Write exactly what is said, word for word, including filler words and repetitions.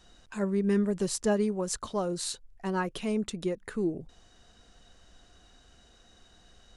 I remember the study was close, and I came to get cool.